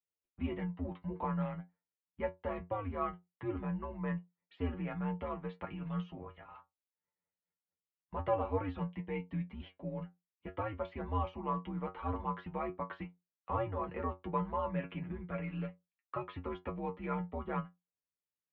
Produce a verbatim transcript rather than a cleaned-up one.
vieden puut mukanaan, jättäen paljaan kylmän nummen selviämään talvesta ilman suojaa. Matala horisontti peittyi tihkuun, ja taivas ja maa sulautuivat harmaaksi vaipaksi ainoan erottuvan maamerkin ympärille, kaksitoistavuotiaan pojan